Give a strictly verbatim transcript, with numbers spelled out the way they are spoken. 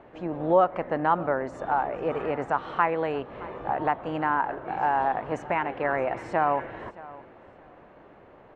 If you look at the numbers, uh, it, it is a highly uh, Latina, uh, Hispanic area. So